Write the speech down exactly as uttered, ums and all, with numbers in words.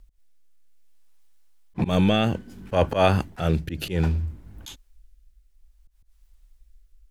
Mama, papa and pikin.